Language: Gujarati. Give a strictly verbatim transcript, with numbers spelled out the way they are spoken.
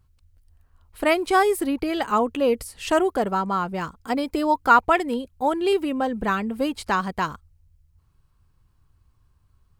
ફ્રેન્ચાઇઝ રિટેલ આઉટલેટ્સ શરૂ કરવામાં આવ્યા અને તેઓ કાપડની 'ઓન્લી વિમલ' બ્રાન્ડ વેચતા હતા.